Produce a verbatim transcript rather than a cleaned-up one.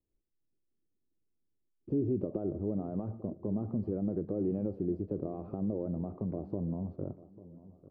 Sí, sí, total. Bueno, además, con, con más considerando que todo el dinero si lo hiciste trabajando, bueno, más con razón, ¿no? O sea.